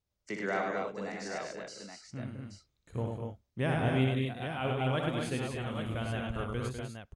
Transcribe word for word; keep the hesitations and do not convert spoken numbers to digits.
figure out what the next step is. The next step mm-hmm. is. Cool. cool. Yeah, yeah, I mean, yeah, I, I like what you said. You kind of like found that purpose.